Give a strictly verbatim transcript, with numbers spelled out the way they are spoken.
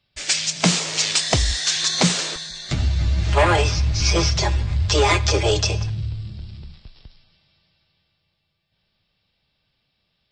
Voice system deactivated.